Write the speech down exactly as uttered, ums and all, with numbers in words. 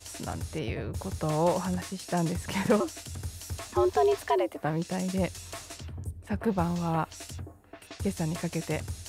なんていうことをお話ししたんですけど、本当に疲れてたみたいで、昨晩は今朝にかけて